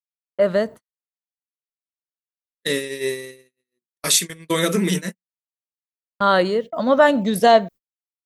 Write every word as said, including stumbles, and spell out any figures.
Evet. Ee, Aşçı Memnu'da oynadın mı yine? Hayır. Ama ben güzel